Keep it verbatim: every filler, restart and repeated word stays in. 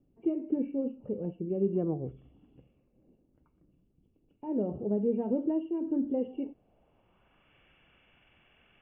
quelque chose près. Ouais, c'est bien les diamants ronds. Alors, on va déjà replacer un peu le plastique.